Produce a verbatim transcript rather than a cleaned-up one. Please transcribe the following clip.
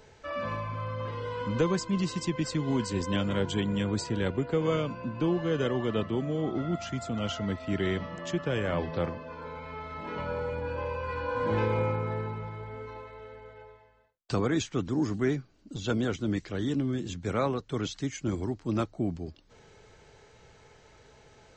Да восьмідзесяціпяцігоддзя з дня нараджэння Васіля Быкова доўгая дарога дадому гучыць у нашым эфіры, чытае аўтар. Таварыства дружбы з замежнымі краінамі збірала турыстычную групу на Кубу.